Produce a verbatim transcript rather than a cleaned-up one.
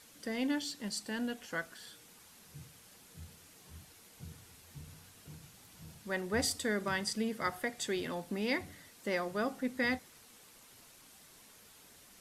containers en standard trucks. When West turbines leave our factory in Alkmaar, they are well prepared